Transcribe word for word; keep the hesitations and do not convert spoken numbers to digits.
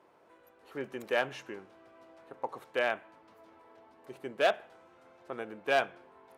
Ich will den Damn spielen. Ich hab Bock auf Damn. Nicht den Dab, sondern den Damn.